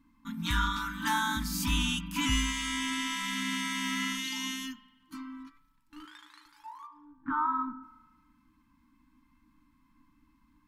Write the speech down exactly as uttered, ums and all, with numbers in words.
よろしく。